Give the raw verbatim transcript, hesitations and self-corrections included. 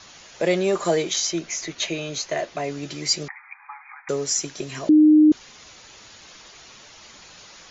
But a new college seeks to change that by reducing those seeking help.